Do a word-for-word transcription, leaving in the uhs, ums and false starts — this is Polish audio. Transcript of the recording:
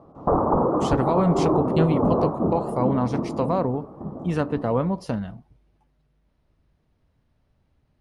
"Przerwałem przekupniowi potok pochwał na rzecz towaru i zapytałem o cenę."